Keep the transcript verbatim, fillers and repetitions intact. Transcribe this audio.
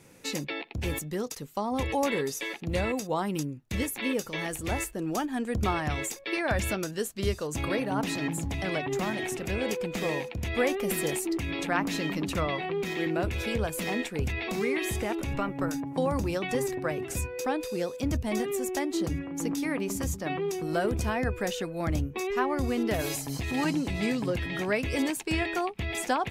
It's built to follow orders, no whining. This vehicle has less than one hundred miles. Here are some of this vehicle's great options: electronic stability control, brake assist, traction control, remote keyless entry, rear step bumper, four-wheel disc brakes, front wheel independent suspension, security system, low tire pressure warning, power windows. Wouldn't you look great in this vehicle? Stop